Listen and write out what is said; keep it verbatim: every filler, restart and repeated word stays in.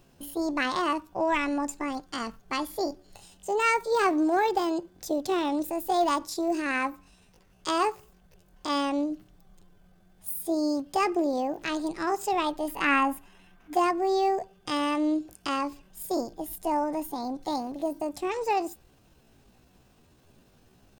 C by F, or I'm multiplying F by C. So now if you have more than two terms, let's say that you have F M C W, I can also write this as W M F C. It's still the same thing because the terms are